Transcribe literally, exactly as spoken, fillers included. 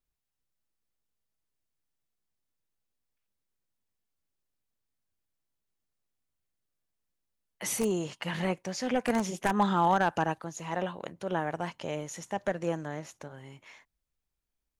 Sí, correcto. Eso es lo que necesitamos ahora para aconsejar a la juventud. La verdad es que se está perdiendo esto de